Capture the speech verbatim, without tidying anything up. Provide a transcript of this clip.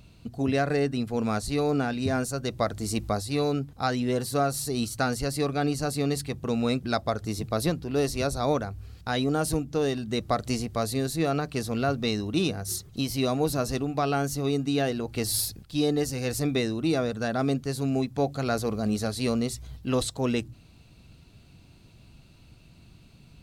Vincule a redes de información, a alianzas de participación, a diversas instancias y organizaciones que promueven la participación. Tú lo decías ahora, hay un asunto de, de participación ciudadana que son las veedurías, y si vamos a hacer un balance hoy en día de lo que es quienes ejercen veeduría, verdaderamente son muy pocas las organizaciones, los colectivos